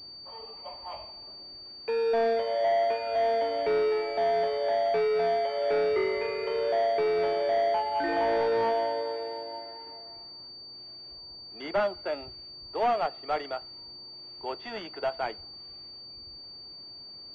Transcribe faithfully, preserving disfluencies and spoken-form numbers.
にばん線ドアが閉まります。ご注意ください。